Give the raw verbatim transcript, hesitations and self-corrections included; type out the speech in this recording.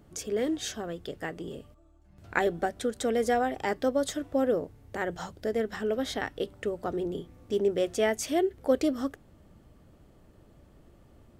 ছিলেন সবাইকে কাঁদিয়ে। আইয়ুব বাচ্চুর চলে যাওয়ার এত বছর পরেও তার ভক্তদের ভালোবাসা একটুও কমেনি। তিনি বেঁচে আছেন কোটি ভক্ত